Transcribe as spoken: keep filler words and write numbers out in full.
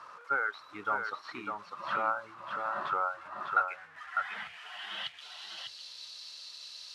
First, you don't First, succeed. You don't succeed. Try, try, try, try again, again.